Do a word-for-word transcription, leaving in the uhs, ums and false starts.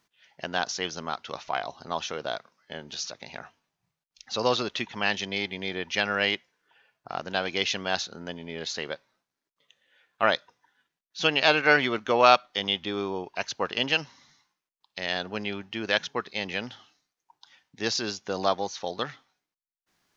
and that saves them out to a file, and I'll show you that in just a second here. So those are the two commands you need. You need to generate uh, the navigation mess, and then you need to save it. All right, so in your editor, you would go up and you do export engine, and when you do the export engine, this is the levels folder.